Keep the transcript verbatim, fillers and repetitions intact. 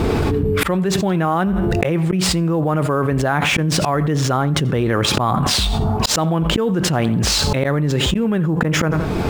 From this point on, every single one of Erwin's actions are designed to bait a response. Someone killed the Titans. Eren is a human who can tra-